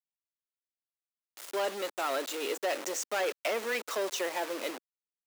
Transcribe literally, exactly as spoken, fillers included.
flood mythology is that despite every culture having a